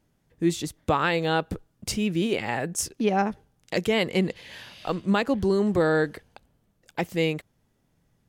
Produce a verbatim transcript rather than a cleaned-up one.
who's just buying up T V ads. Yeah. Again, and um, Michael Bloomberg, I think,